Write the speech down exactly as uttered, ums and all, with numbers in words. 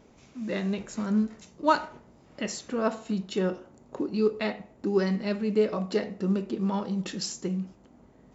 Then next one, what extra feature could you add to an everyday object to make it more interesting?